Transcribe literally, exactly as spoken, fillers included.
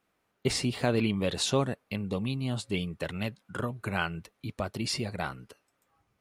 Es hija del inversor en dominios de Internet Rob Grant y Patricia Grant.